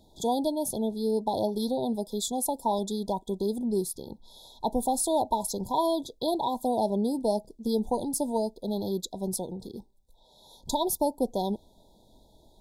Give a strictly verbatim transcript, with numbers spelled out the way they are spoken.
joined in this interview by a leader in vocational psychology, Doctor David Bluestein, a professor at Boston College and author of a new book, The Importance of Work in an Age of Uncertainty. Tom spoke with them